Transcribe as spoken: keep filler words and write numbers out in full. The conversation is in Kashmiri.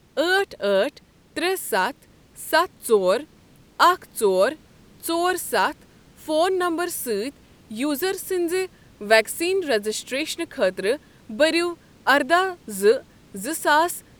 ٲٹھ ٲٹھ ترٛےٚ ستھ ستھ ژور اکھ ژور ژور ستھ فون نمبر سۭتۍ یوزر سٕنٛزِ ویکسیٖن رجسٹریشن خٲطرٕ بٔرِو ارداہ زٕ زٕ ساس۔